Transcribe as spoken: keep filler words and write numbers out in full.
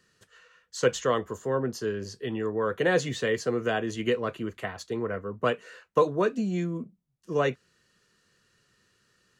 such strong performances in your work. And as you say, some of that is you get lucky with casting, whatever. But but what do you like?